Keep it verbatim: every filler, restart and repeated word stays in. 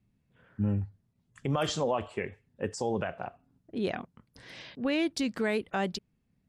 Mm. Emotional I Q. It's all about that. Yeah. Where do great ideas